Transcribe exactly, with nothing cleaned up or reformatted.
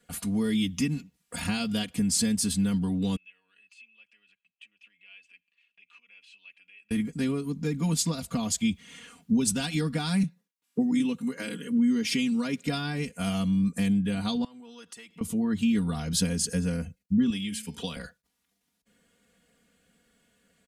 where you didn't have that consensus number one. It seemed like there was a, two or three guys that they could have selected. They they they go with Slafkovsky. Was that your guy, or were you looking? Uh, were you a Shane Wright guy? Um, and uh, how long will it take before he arrives as as a really useful player?